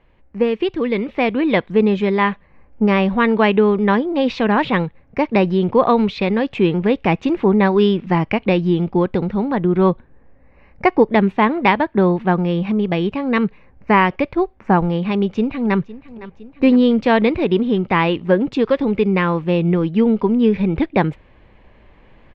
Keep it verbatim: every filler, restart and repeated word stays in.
Về phía thủ lĩnh phe đối lập Venezuela, ngài Juan Guaido nói ngay sau đó rằng các đại diện của ông sẽ nói chuyện với cả chính phủ Na Uy và các đại diện của Tổng thống Maduro. Các cuộc đàm phán đã bắt đầu vào ngày hai mươi bảy tháng năm và kết thúc vào ngày hai mươi chín tháng năm. Tuy nhiên, cho đến thời điểm hiện tại vẫn chưa có thông tin nào về nội dung cũng như hình thức đàm phán.